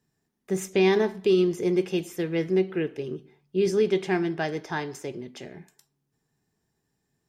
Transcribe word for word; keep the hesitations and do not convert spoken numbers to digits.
The span of beams indicates the rhythmic grouping, usually determined by the time signature.